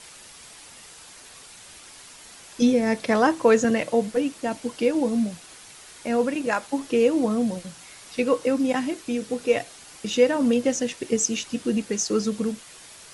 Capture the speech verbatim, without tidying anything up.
E é aquela coisa, né? Obrigar porque eu amo. É obrigar porque eu amo. Chega, eu me arrepio, porque geralmente essas, esses tipos de pessoas, o grupo